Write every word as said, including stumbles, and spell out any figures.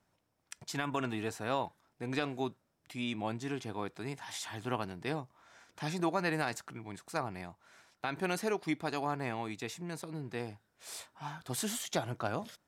지난번에도 이래서요. 냉장고 뒤 먼지를 제거했더니 다시 잘 돌아갔는데요. 다시 녹아내리는 아이스크림을 보니 속상하네요. 남편은 새로 구입하자고 하네요. 이제 십 년 썼는데 아, 더 쓸 수 있지 않을까요?